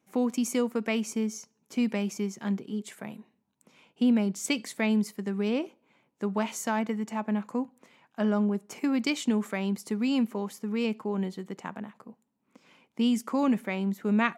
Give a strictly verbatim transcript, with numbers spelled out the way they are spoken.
forty silver bases, two bases under each frame. He made six frames for the rear, the west side of the tabernacle, along with two additional frames to reinforce the rear corners of the tabernacle. These corner frames were matched